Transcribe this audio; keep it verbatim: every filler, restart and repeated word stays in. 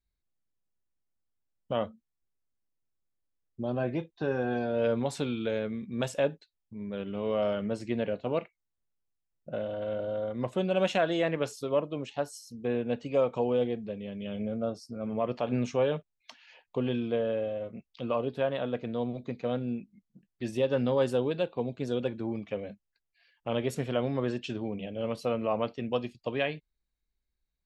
اه، ما انا جبت آه، ماسل آه، ماس اد، اللي هو ماس جينر يعتبر. آه، المفروض ان انا ماشي عليه يعني، بس برضه مش حاسس بنتيجه قويه جدا يعني يعني انا س- لما مريت عليه شويه، كل ال- اللي قريته يعني قال لك ان هو ممكن كمان بزياده ان هو يزودك، هو ممكن يزودك دهون كمان. انا جسمي في العموم ما بيزيدش دهون، يعني انا مثلا لو عملت انبادي في الطبيعي